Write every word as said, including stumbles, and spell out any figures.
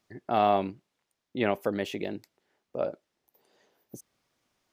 um, you know, for Michigan. But